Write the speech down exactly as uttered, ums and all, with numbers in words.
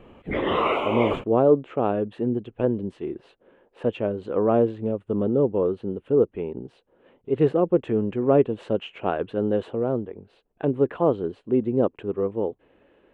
Amongst wild tribes in the dependencies, such as a rising of the Manobos in the Philippines, it is opportune to write of such tribes and their surroundings, and the causes leading up to the revolt.